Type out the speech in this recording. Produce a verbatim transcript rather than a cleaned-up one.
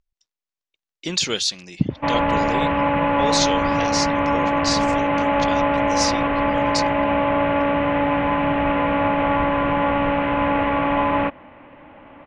Interestingly, Doctor Lane also has importance for the Punjab and the Sikh community.